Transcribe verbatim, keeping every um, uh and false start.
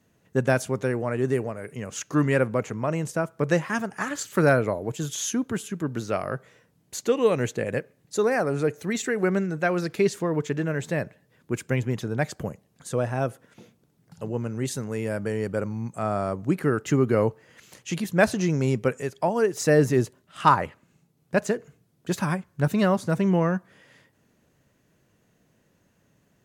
that that's what they want to do. They want to, you know, screw me out of a bunch of money and stuff, but they haven't asked for that at all, which is super, super bizarre. Still don't understand it. So yeah, there's like three straight women that that was the case for, which I didn't understand, which brings me to the next point. So I have a woman recently, uh, maybe about a uh, week or two ago. She keeps messaging me, but it's, all it says is hi. That's it. Just hi. Nothing else. Nothing more.